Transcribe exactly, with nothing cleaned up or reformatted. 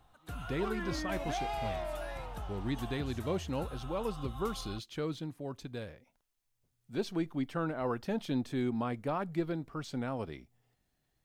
Daily Discipleship Plan. We'll read the daily devotional as well as the verses chosen for today. This week we turn our attention to my God-given personality.